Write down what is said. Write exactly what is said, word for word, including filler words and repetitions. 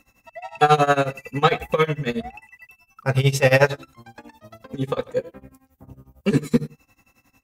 Uh, Mike phoned me. And he said... You fucked it.